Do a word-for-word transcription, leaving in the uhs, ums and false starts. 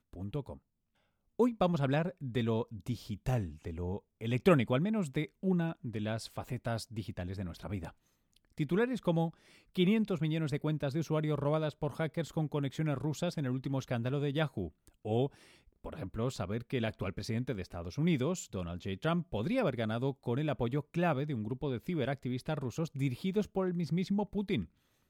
punto com. Hoy vamos a hablar de lo digital, de lo electrónico, al menos de una de las facetas digitales de nuestra vida. Titulares como quinientos millones de cuentas de usuarios robadas por hackers con conexiones rusas en el último escándalo de Yahoo. O, por ejemplo, saber que el actual presidente de Estados Unidos, Donald J. Trump, podría haber ganado con el apoyo clave de un grupo de ciberactivistas rusos dirigidos por el mismísimo Putin.